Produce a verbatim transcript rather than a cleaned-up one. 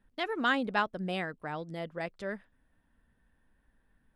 Never mind about the mayor, growled Ned Rector.